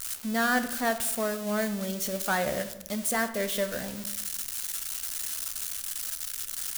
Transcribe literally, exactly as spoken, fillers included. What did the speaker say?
Nod crept forlornly to the fire and sat there shivering.